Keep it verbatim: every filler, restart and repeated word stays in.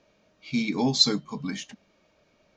He also published